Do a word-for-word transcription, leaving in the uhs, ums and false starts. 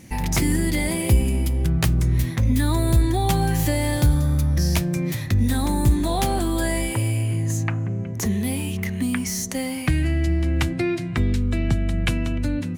Today, no more veils, no more ways to make me stay.